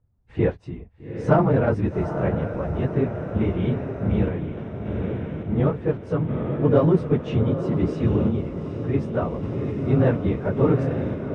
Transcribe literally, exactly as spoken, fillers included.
Фертии – самой развитой стране планеты Лирии Мирали. Нерфертцам удалось подчинить себе силу Нерии, кристаллов, энергия которых